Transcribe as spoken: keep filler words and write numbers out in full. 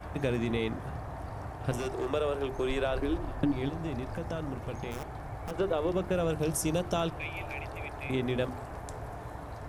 கருதினேன். ஹசரத் உமர் அவர்கள் கூறுகிறார்கள், நான் எழுந்து நிற்கத்தான் முற்பட்டேன். ஹசரத் அபூபக்கர் அவர்கள் சினத்தால் கையில் அடித்துவிட்டு என்னிடம்